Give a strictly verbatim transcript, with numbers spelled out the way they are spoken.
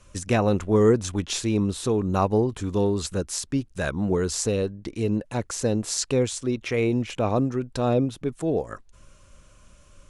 His gallant words, which seemed so novel to those that speak them, were said in accents scarcely changed a hundred times before.